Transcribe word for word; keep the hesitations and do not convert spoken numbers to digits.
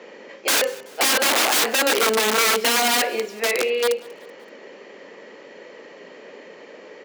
Yes, uh, whatever in Malaysia is very